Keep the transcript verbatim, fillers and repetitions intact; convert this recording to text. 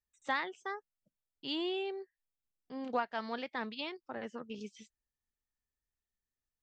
salsa y mm, guacamole también, por eso que dijiste.